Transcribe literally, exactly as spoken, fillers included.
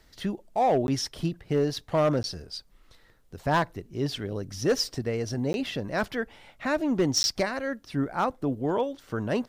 to always keep his promises. The fact that Israel exists today as a nation, after having been scattered throughout the world for